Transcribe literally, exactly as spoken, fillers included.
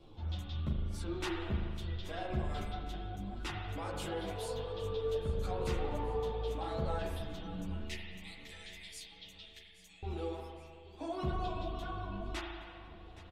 That morning, my dreams come true, my life. Who knew? Who knew?